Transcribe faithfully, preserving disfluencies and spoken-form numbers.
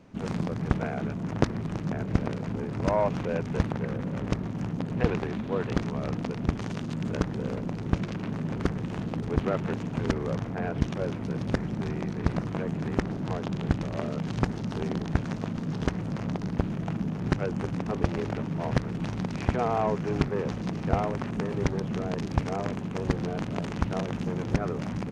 just look at that. And, and uh, the law said that uh, Kennedy's wording was that, that uh, with reference to uh, past presidencies, the, the executive appointments are the president coming into office shall do this, shall extend in this right, shall extend in that right, shall extend in the other right.